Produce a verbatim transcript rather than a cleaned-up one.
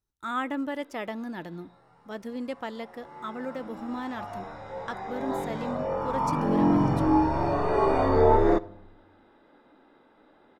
ആഡംബരച്ചടങ്ങ് നടന്നു. വധുവിന്റെ പല്ലക്ക് അവളുടെ ബഹുമാനാർത്ഥം അക്ബറും സലിമും കുറച്ചു ദൂരം വഹിച്ചു.